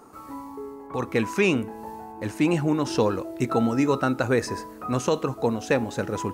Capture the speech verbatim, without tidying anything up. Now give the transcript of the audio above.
Porque el fin, el fin es uno solo. Y como digo tantas veces, nosotros conocemos el resultado.